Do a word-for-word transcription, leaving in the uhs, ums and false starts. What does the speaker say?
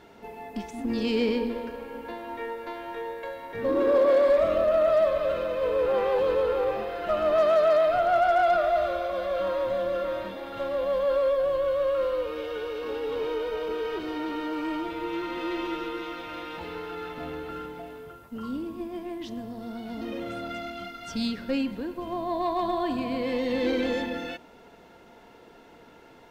И в снег нежность тихой бывает.